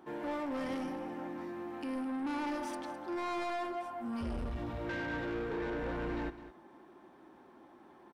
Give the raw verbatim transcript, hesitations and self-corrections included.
away. You must love me.